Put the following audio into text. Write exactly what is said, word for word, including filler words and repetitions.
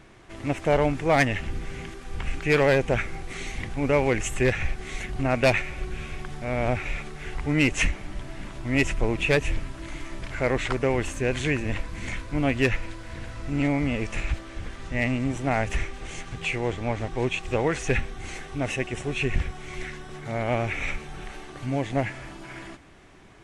на втором плане. Первое — это удовольствие. Надо э, уметь, уметь получать хорошее удовольствие от жизни. Многие не умеют, и они не знают, от чего же можно получить удовольствие. На всякий случай э, можно